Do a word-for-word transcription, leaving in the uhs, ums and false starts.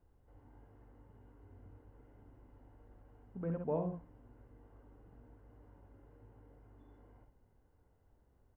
Bên nó bó